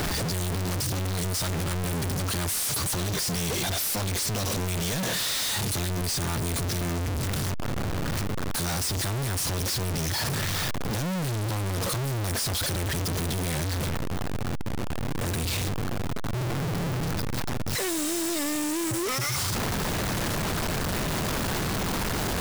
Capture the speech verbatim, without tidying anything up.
di Instagram dan di Twitter Phoenix di at phoenix dot media. Kalian bisa ngikutin kreasi kami ya Phoenix Media, dan jangan lupa kalian like, subscribe YouTube juga ya.